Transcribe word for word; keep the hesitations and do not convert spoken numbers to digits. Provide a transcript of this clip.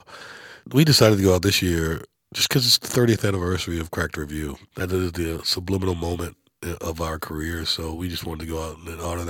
We decided to go out this year just because it's the thirtieth anniversary of Cracked Review. That is the subliminal moment of our career, so we just wanted to go out and honor that.